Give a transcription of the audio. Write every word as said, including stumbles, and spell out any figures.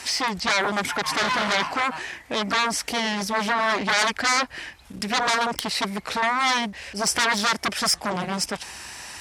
się działo, na przykład w tamtym roku gąski złożyły jajka, dwie maleńkie się wykluły i zostały żarte przez kunie, więc to